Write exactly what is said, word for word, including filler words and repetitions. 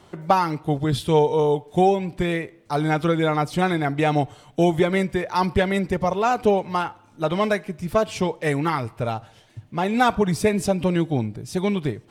banco questo uh, Conte, allenatore della nazionale, ne abbiamo ovviamente ampiamente parlato, ma la domanda che ti faccio è un'altra. Ma il Napoli senza Antonio Conte, secondo te,